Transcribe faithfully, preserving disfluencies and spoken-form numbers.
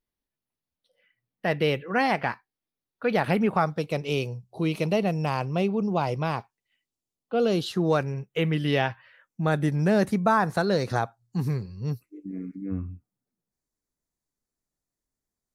แต่เดทแรกอ่ะก็อยากให้มีความเป็นกันเองคุยกันได้นานๆไม่วุ่นวายมากก็เลยชวนเอมิเลียมาดินเนอร์ที่บ้านซะเลยครับ